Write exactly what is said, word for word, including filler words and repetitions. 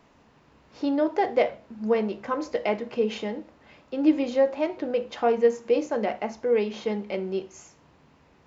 He noted that when it comes to education individual tend to make choices based on their aspiration and needs